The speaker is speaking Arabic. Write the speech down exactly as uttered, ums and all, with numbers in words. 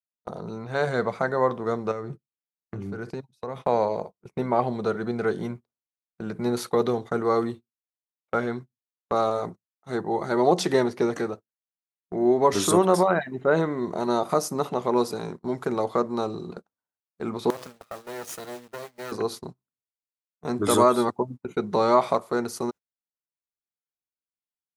النهائي هيبقى حاجة برضه جامدة أوي. إمم. الفرقتين بصراحة الاتنين معاهم مدربين رايقين، الاتنين سكوادهم حلو أوي، فاهم؟ فهيبقوا هيبقى ماتش جامد كده، كده. وبرشلونة بالضبط. بقى يعني فاهم، أنا حاسس إن إحنا خلاص يعني ممكن لو خدنا ال البطولات المحلية السنة دي ده إنجاز أصلًا. أنت بعد بالضبط. ما كنت في الضياع حرفيًا السنة